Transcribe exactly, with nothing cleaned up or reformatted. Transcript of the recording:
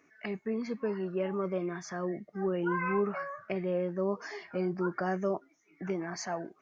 El príncipe Guillermo de Nassau-Weilburg heredó el ducado de Nassau.